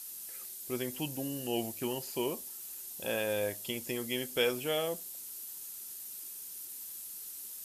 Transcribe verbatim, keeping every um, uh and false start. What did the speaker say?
Por exemplo, o Doom novo que lançou, é, quem tem o Game Pass já